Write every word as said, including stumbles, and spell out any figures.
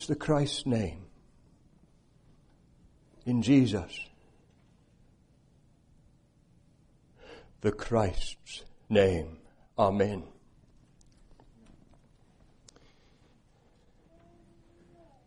the Christ's name. In Jesus, the Christ's name. Amen.